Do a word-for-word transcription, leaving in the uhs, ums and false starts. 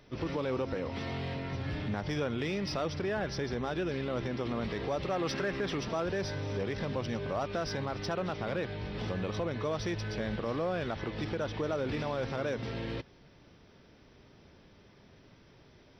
El fútbol europeo. Nacido en Linz, Austria, el seis de mayo de mil novecientos noventa y cuatro, a los trece sus padres, de origen bosnio-croata, se marcharon a Zagreb, donde el joven Kovačić se enroló en la fructífera escuela del Dinamo de Zagreb.